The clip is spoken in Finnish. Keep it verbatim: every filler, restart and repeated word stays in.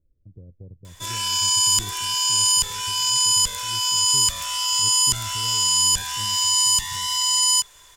ja portaat vielä isompi se hiukan jostain juttuja tulee, mutta ihan se jälleen niille ennen kaikkea se